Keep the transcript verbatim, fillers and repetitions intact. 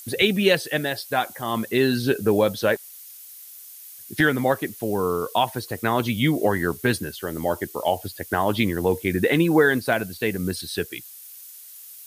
A B S M S dot com is the website. If you're in the market for office technology, you or your business are in the market for office technology, and you're located anywhere inside of the state of Mississippi,